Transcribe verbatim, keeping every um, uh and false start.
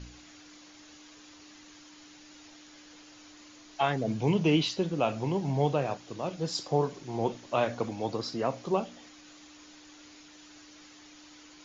Aynen bunu değiştirdiler. Bunu moda yaptılar ve spor mod, ayakkabı modası yaptılar.